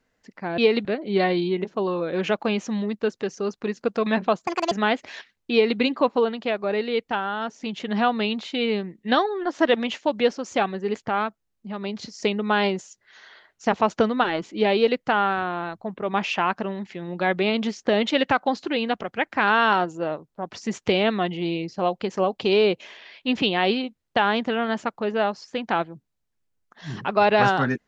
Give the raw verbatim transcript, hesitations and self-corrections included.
esse cara. E ele, e aí ele falou, eu já conheço muitas pessoas, por isso que eu tô me afastando cada vez mais. E ele brincou falando que agora ele tá sentindo realmente, não necessariamente fobia social, mas ele está realmente sendo mais, se afastando mais. E aí ele tá, comprou uma chácara, um, enfim, um lugar bem distante, e ele tá construindo a própria casa, o próprio sistema de sei lá o que, sei lá o que. Enfim, aí tá entrando nessa coisa sustentável. Mas Agora, para ele